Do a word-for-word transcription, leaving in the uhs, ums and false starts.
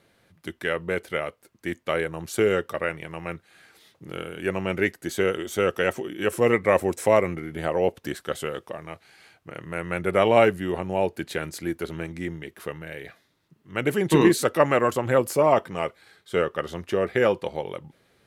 tycker jag bättre att titta genom sökaren, genom en, genom en riktig sö- sökare. Jag, jag föredrar fortfarande de här optiska sökarna. Men, men, men det där live view har nog alltid känts lite som en gimmick för mig. Men det finns ju mm. vissa kameror som helt saknar sökare, som kör helt och hållet